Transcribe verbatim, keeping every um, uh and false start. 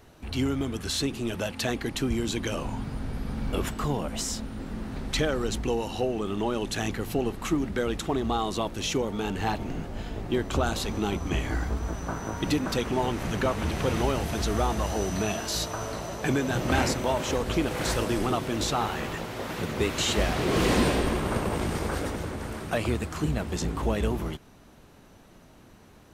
Do you remember the sinking of that tanker two years ago? Of course. Terrorists blow a hole in an oil tanker full of crude barely twenty miles off the shore of Manhattan. Your classic nightmare. It didn't take long for the government to put an oil fence around the whole mess. And then that massive offshore cleanup facility went up inside. The big shack. I hear the cleanup isn't quite over yet.